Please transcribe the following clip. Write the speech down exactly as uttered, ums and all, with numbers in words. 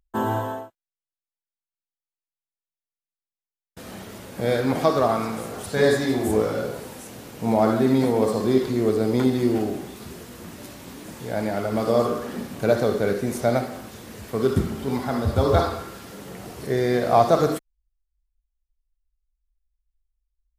المحاضرة عن أستاذي ومعلمي وصديقي وزميلي و يعني على مدار ثلاثة وثلاثين سنة فضيلة الدكتور محمد دودة. أعتقد